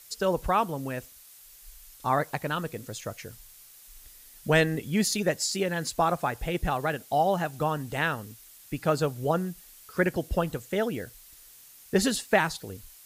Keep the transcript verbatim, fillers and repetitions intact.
still a problem with our economic infrastructure. When you see that C N N, Spotify, PayPal, Reddit all have gone down because of one critical point of failure, this is Fastly.